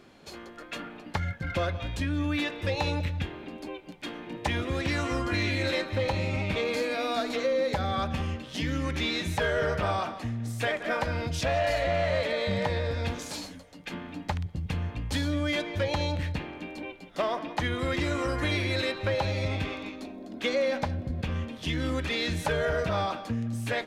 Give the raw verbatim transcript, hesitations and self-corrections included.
But do you think, do you really think, yeah, yeah, you deserve a second chance? Do you think, huh, do you really think, yeah, you deserve a second